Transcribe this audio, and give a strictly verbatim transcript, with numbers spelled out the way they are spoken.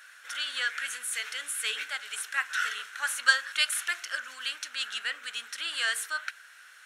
three-year prison sentence, saying that it is practically impossible to expect a ruling to be given within three years for